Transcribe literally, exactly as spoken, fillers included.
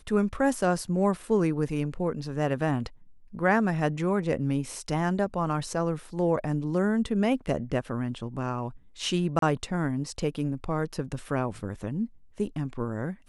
To impress us more fully with the importance of that event, Grandma had Georgia and me stand up on our cellar floor and learn to make that deferential bow, she by turns taking the parts of the Frau Wirthin, the Emperor,